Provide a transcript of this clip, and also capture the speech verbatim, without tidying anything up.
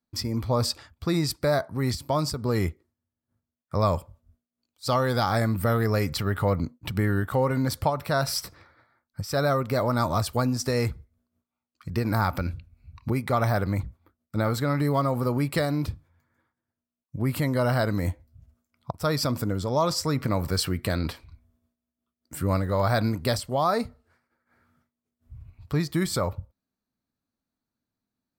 eighteen plus. Please bet responsibly. Hello. Sorry that I am very late to record to be recording this podcast. I said I would get one out last Wednesday. It didn't happen. Week got ahead of me. And I was going to do one over the weekend. Weekend got ahead of me. I'll tell you something. There was a lot of sleeping over this weekend. If you want to go ahead and guess why, please do so.